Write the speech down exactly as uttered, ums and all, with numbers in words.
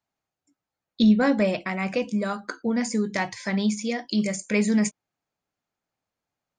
Hi va haver en aquest lloc una ciutat fenícia i després una estació.